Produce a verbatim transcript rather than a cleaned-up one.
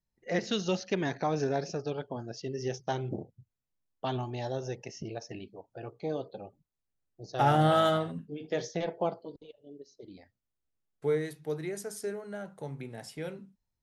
Esos dos que me acabas de dar, esas dos recomendaciones ya están palomeadas de que sí las elijo. Pero ¿qué otro? O sea, Ah, mi tercer, cuarto día, ¿dónde sería? pues podrías hacer una combinación.